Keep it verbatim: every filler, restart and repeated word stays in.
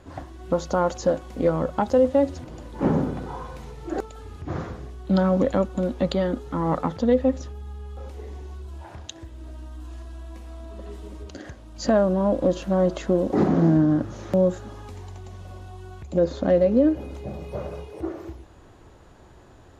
restart uh, your After Effects. Now we open again our After Effects. So now we try to uh, move the slide again.